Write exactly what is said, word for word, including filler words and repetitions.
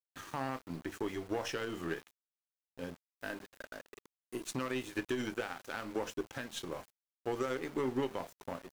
harden before you wash over it. And, and uh, it's not easy to do that and wash the pencil off, although it will rub off quite